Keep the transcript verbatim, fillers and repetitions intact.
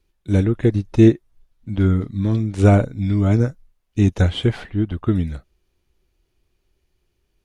La localité de Manzanuane est un chef-lieu de commune.